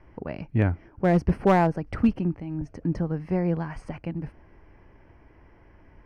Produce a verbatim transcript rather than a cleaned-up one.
away. Yeah. Whereas before I was like tweaking things t- until the very last second. Before